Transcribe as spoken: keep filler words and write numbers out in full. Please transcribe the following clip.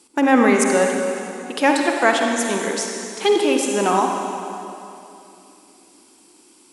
My memory is good. He counted afresh on his fingers. Ten cases in all.